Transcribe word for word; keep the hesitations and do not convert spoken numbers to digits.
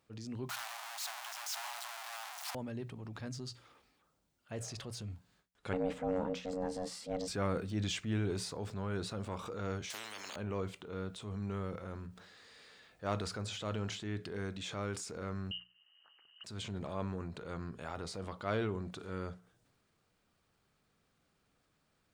diesen Rück Form erlebt, aber du kennst es, reizt dich trotzdem. Kann ich mich voll nur anschließen, das ist ja das. Ja, jedes Spiel ist auf neu, ist einfach äh, schön, wenn man einläuft äh, zur Hymne. Ähm, ja, das ganze Stadion steht, äh, die Schals ähm, zwischen den Armen und ähm, ja, das ist einfach geil und äh,